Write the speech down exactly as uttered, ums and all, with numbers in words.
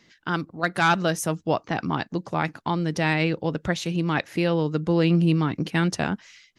um, regardless of what that might look like on the day or the pressure he might feel or the bullying he might encounter.